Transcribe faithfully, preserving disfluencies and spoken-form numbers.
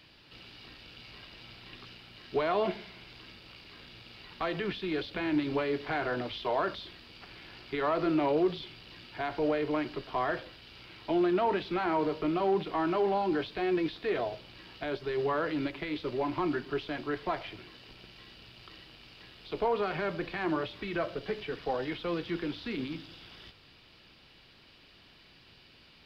Well, I do see a standing wave pattern of sorts. Here are the nodes, half a wavelength apart. Only notice now that the nodes are no longer standing still, as they were in the case of one hundred percent reflection. Suppose I have the camera speed up the picture for you so that you can see